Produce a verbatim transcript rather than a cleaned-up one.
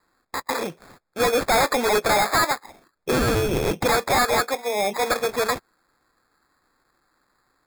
Sí, y ahí estaba como yo trabajaba, y creo que había como conversaciones